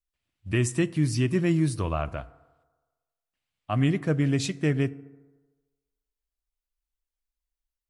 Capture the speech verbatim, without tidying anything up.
Destek yüz yedi ve yüz dolarda. Amerika Birleşik Devletleri